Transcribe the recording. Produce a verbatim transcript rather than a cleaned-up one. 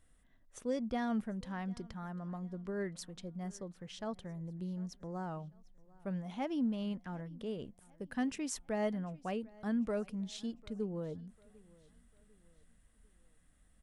slid down from time to time among the birds which had nestled for shelter in the beams below. From the heavy main outer gates, the country spread in a white, unbroken sheet to the woods.